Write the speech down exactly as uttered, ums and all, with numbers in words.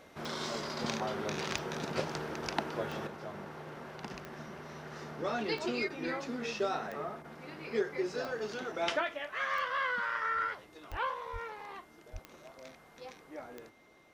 Ron, you're too, you're too shy. Here, is there, is there a bathroom? Ah! Yeah. Yeah, I did.